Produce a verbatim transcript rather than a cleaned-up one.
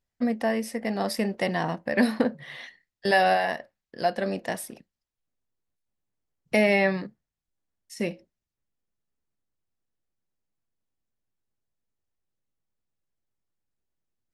mitad dice que no siente nada, pero la, la otra mitad sí. Em, sí.